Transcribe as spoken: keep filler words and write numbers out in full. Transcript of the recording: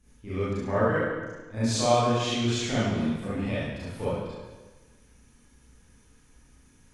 He looked at Margaret and saw that she was trembling from head to foot.